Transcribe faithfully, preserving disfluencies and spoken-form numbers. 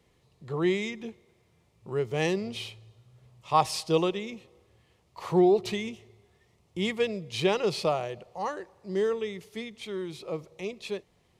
greed, revenge, hostility, cruelty, even genocide aren't merely features of ancient